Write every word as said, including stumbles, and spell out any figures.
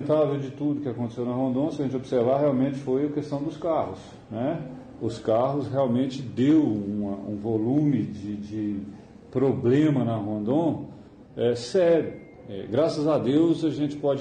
De tudo que aconteceu na Rondon, se a gente observar, realmente foi a questão dos carros, né? Os carros realmente deu uma, um volume de, de problema na Rondon é, sério. É, graças a Deus a gente pode